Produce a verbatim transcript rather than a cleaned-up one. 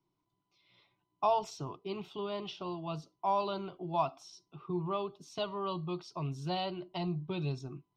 Also influential was Alan Watts, who wrote several books on Zen and Buddhism.